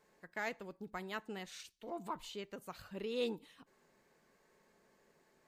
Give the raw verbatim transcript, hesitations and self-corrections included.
какая-то вот непонятная, что вообще это за хрень.